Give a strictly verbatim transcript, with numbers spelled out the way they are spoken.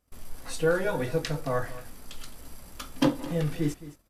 stereo. We hook up our M P